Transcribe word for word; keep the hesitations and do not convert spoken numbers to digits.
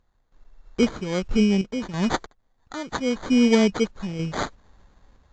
If your opinion is asked, answer a few words of praise.